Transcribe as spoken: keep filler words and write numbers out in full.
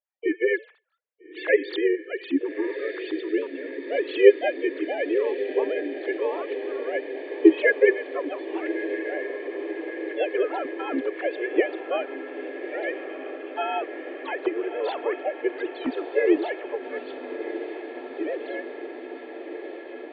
Hey, babe. I see it. I see the woman. She's a real nerd. I see it. That fifty-nine-year-old woman. She's all right. Is she a baby from the heart? Right. I'm, I'm surprised with yes, but right. Uh, I think we're going to elaborate that bit. She's a very likable person. Yes, sir.